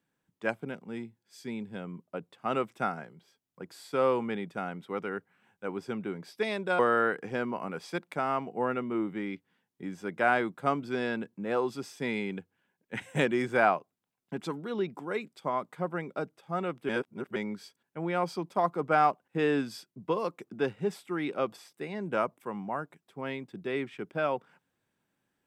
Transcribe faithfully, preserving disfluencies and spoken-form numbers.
Definitely seen him a ton of times, like so many times, whether that was him doing stand-up or him on a sitcom or in a movie. He's a guy who comes in, nails a scene, and he's out. It's a really great talk covering a ton of different things. And we also talk about his book, The History of Stand-Up, from Mark Twain to Dave Chappelle.